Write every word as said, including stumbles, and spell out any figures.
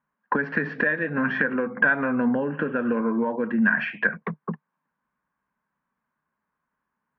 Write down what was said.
Queste stelle non si allontanano molto dal loro luogo di nascita.